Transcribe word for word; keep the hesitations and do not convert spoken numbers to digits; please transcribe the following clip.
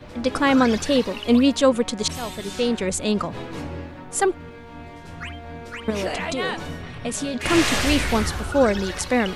to climb on the table and reach over to the shelf at a dangerous angle. Some to do, as he had come to grief once before in the experiment.